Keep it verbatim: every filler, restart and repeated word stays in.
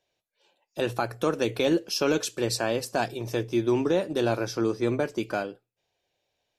El factor de Kell sólo expresa esta incertidumbre de la resolución vertical.